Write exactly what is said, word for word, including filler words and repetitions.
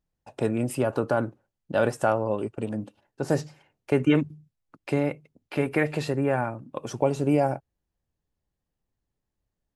experiencia total de haber estado experimentando. Entonces, ¿qué tiempo, qué, qué crees que sería, o sea, cuál sería